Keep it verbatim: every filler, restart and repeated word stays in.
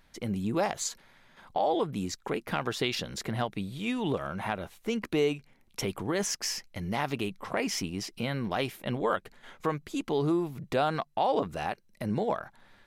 in the U S. All of these great conversations can help you learn how to think big, take risks, and navigate crises in life and work from people who've done all of that and more.